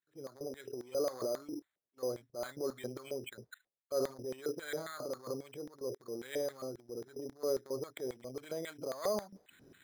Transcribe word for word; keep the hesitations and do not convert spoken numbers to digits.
sino como que su vida laboral los está envolviendo mucho. O sea, como que ellos se dejan atrapar mucho por los problemas y por ese tipo de cosas que de pronto tienen en el trabajo